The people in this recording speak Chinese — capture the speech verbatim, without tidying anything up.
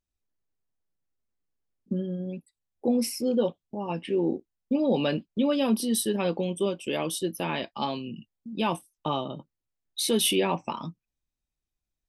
嗯，公司的话就因为我们因为药剂师他的工作主要是在嗯药呃社区药房，